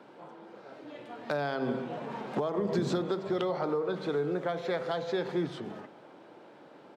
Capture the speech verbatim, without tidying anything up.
waa runtii soo dadkii hore waxaa la odhan jiray ninkaa sheekhaa sheekhiisu